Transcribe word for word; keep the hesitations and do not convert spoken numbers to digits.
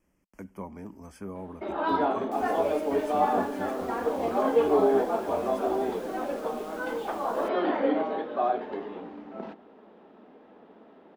Actualment, la seva obra pictòrica és